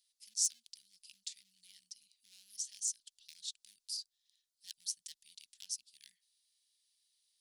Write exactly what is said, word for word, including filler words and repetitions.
consumptive-looking trim dandy who always has such polished boots. That was the deputy prosecutor.